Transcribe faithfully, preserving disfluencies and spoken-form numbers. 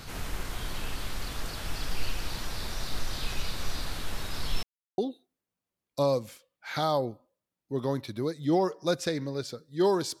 Of how we're going to do it. You're, let's say, Melissa, you're